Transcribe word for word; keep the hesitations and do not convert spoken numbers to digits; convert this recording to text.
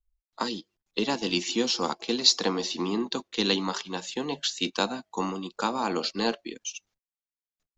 ¡Ay! Era delicioso aquel estremecimiento que la imaginación excitada comunicaba a los nervios.